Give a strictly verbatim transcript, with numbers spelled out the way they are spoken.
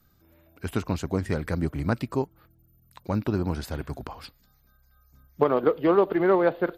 ¿Esto es consecuencia del cambio climático? ¿Cuánto debemos de estar preocupados? Bueno, yo lo primero voy a ser